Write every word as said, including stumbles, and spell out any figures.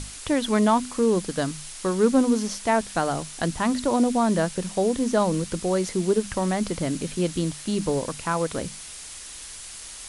Hunters were not cruel to them, for Reuben was a stout fellow, and thanks to Onawandah could hold his own with the boys who would have tormented him if he had been feeble or cowardly.